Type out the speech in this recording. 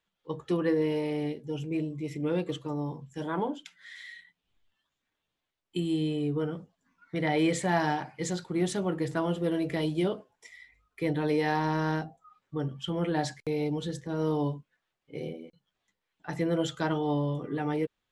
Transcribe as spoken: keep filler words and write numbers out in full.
octubre de dos mil diecinueve, que es cuando cerramos. Y bueno, mira, ahí esa, esa es curiosa porque estamos Verónica y yo, que en realidad, bueno, somos las que hemos estado eh, haciéndonos cargo la mayor